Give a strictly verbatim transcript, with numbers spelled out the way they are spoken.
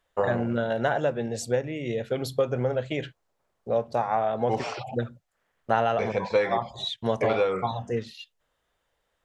كان نقلة بالنسبة لي فيلم سبايدر مان الأخير، اللي هو بتاع مالتي اوف. ده. لا لا لا، ده ما كان فاجر. توقعتش ما جامد قوي. توقعتش.